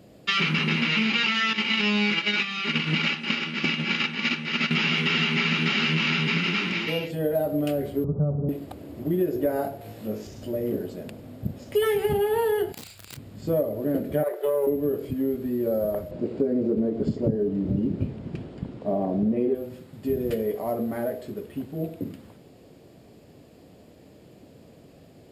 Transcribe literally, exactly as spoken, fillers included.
Folks here at Appomattox River Company, we just got the Slayers in. Slayer! So we're going to kind of go over a few of the, uh, the things that make the Slayer unique. Um, Native did a automatic to the people.